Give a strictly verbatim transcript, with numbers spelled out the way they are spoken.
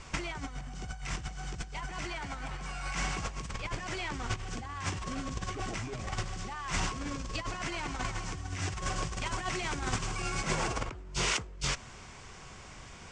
Проблема. Я проблема. Я проблема. Да. Да. Я проблема. Я проблема.